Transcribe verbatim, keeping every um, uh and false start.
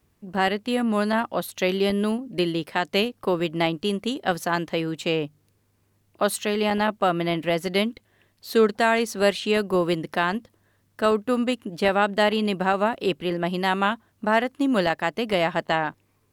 ભારતીય મૂળના ઓસ્ટ્રેલિયનનું દિલ્હી ખાતે કોવિડ નાઇન્ટીનથી અવસાન થયું છે. ઓસ્ટ્રેલિયાના પરમનન્ટ રેઝિડેન્ટ સુડતાળીસ વર્ષીય ગોવિંદ કાંત કૌટુંબિક જવાબદારી નિભાવવા એપ્રિલ મહિનામાં ભારતની મુલાકાતે ગયા હતા.